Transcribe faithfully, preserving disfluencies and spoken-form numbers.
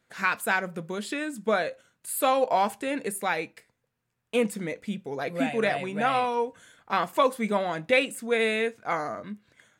hops out of the bushes, but so often it's like intimate people, like people right, that right, we right. know, uh, folks we go on dates with. Um,